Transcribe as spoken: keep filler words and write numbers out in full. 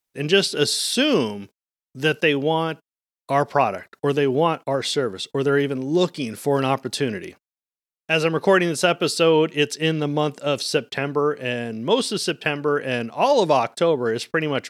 and just assume that they want our product or they want our service or they're even looking for an opportunity. As I'm recording this episode, it's in the month of September, and most of September and all of October is pretty much